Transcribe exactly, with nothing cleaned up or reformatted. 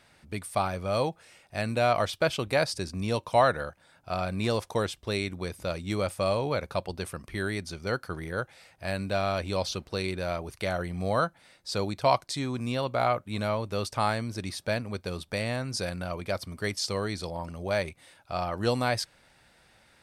Big five oh. And uh, our special guest is Neil Carter. Uh, Neil, of course, played with uh, U F O at a couple different periods of their career, and uh, he also played uh, with Gary Moore. So we talked to Neil about, you know, those times that he spent with those bands, and uh, we got some great stories along the way. Uh, real nice.